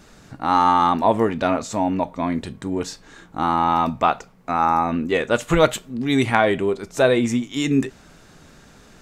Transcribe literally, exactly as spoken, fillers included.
Um, I've already done it, so I'm not going to do it. Uh, but um, yeah, that's pretty much really how you do it. It's that easy. And